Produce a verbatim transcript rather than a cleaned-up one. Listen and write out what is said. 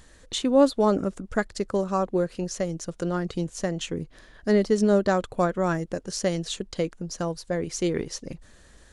She was one of the practical, hard-working saints of the nineteenth century, and it is no doubt quite right that the saints should take themselves very seriously.